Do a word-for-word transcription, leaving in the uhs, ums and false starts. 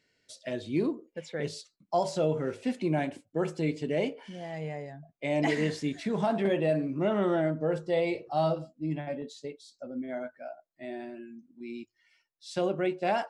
as you. That's right. It's also her fifty-ninth birthday today. Yeah, yeah, yeah. And it is the two hundredth birthday of the United States of America. And we celebrate that